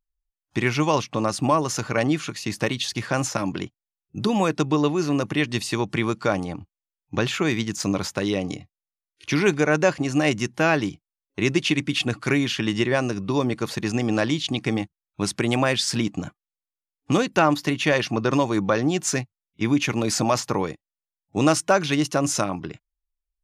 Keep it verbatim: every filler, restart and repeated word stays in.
Переживал, что у нас мало сохранившихся исторических ансамблей. Думаю, это было вызвано прежде всего привыканием. Большое видится на расстоянии. В чужих городах, не зная деталей, ряды черепичных крыш или деревянных домиков с резными наличниками воспринимаешь слитно. Но и там встречаешь модерновые больницы и вычурные самострои. У нас также есть ансамбли.